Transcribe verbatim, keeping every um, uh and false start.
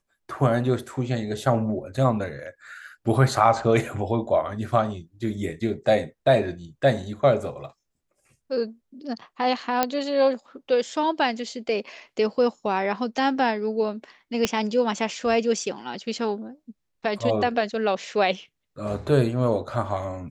突然就出现一个像我这样的人，不会刹车也不会拐弯，就把你就也就带带着你带你一块儿走了。呃，呃还还有就是对双板就是得得会滑，然后单板如果那个啥你就往下摔就行了，就像我们反正就哦，单板就老摔。呃，对，因为我看好像